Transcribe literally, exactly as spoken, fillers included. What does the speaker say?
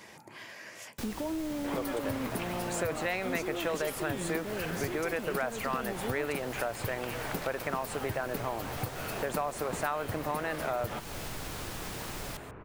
So today I'm going to make a chilled eggplant soup. We do it at the restaurant. It's really interesting, but it can also be done at home. There's also a salad component of